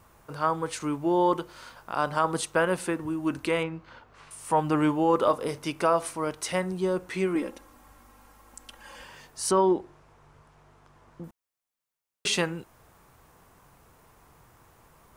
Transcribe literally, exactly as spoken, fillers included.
and how much reward and how much benefit we would gain from the reward of i'tikaf for a ten year period. So